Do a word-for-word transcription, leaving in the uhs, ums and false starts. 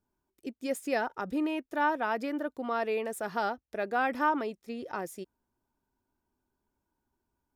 इत्यस्य अभिनेत्रा राजेन्द्रकुमारेण सह प्रगाढा मैत्री आसीत्।